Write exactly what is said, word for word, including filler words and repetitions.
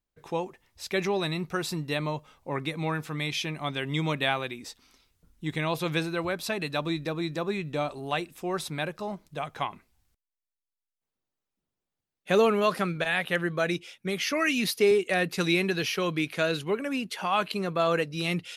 quote, schedule an in-person demo or get more information on their new modalities. You can also visit their website at w w w dot lightforce medical dot com. Hello and welcome back, everybody. Make sure you stay uh, till the end of the show because we're going to be talking about at the end